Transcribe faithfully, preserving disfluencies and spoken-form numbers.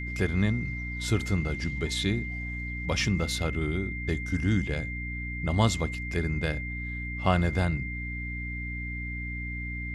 sırtında cübbesi, başında sarığı ve gülüyle namaz vakitlerinde haneden